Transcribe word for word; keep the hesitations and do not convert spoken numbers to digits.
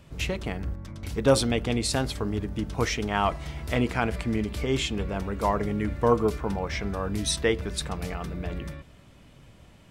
chicken. It doesn't make any sense for me to be pushing out any kind of communication to them regarding a new burger promotion or a new steak that's coming on the menu.